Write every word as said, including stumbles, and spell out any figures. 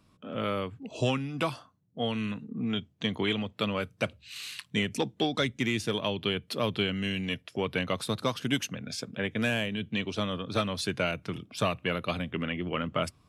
Honda on nyt niin kuin ilmoittanut, että niitä loppuu kaikki dieselautojen myynnit vuoteen kaksituhattakaksikymmentäyksi mennessä. Eli nämä ei nyt niin kuin sano, sano sitä, että saat vielä kaksikymmentä vuoden päästä